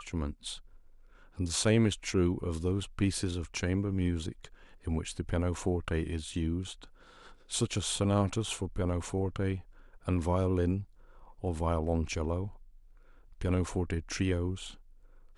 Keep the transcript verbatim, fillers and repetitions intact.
instruments, and the same is true of those pieces of chamber music in which the pianoforte is used, such as sonatas for pianoforte and violin or violoncello, pianoforte trios,